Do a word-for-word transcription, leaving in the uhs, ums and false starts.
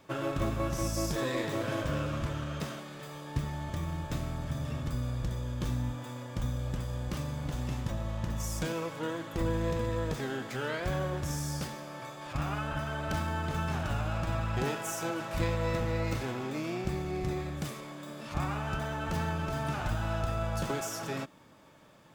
Silver glitter dress. It's okay to leave. Twisted.